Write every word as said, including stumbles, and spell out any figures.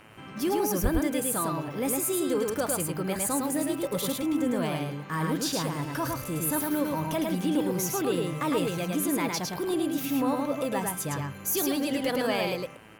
Du onze au vingt-deux décembre, la C C I de Haute-Corse et ses commerçants vous invitent au shopping de Noël. À Luciana, Corte, Saint-Florent, Calvi, Villerousse, Follet, Aleria, Ghisonaccia, Prunelli di Fiumorbo et Bastia. Surveillez le Père Noël